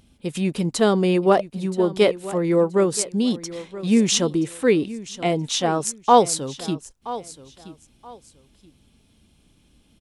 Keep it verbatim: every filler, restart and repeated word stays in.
If you can tell me what you will get for your roast meat, you shall be free, and shall also keep.